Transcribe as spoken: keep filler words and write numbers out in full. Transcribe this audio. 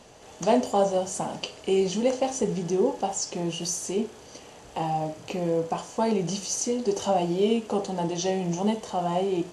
vingt-trois heures cinq. Et je voulais faire cette vidéo parce que je sais euh, que parfois il est difficile de travailler quand on a déjà eu une journée de travail et